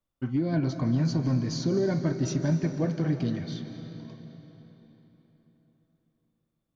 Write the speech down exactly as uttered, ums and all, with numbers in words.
Volvió a los comienzos donde solo eran participantes puertorriqueños.